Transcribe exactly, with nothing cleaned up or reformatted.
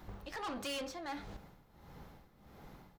นี่ขนมจีนใช่ไหม